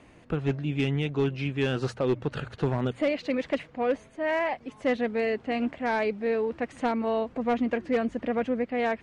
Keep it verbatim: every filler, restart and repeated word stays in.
sprawiedliwie, niegodziwie zostały potraktowane. Chcę jeszcze mieszkać w Polsce i chcę, żeby ten kraj był tak samo poważnie traktujący prawa człowieka jak